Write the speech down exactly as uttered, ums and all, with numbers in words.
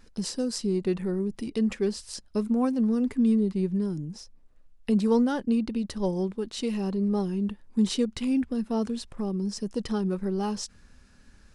associated her with the interests of more than one community of nuns, and you will not need to be told what she had in mind when she obtained my father's promise at the time of her last